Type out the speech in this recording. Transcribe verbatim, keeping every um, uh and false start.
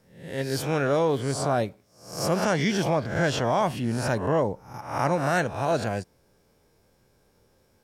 And it's one of those where it's like, sometimes you just want the pressure off you. And it's like, bro, I don't mind apologizing.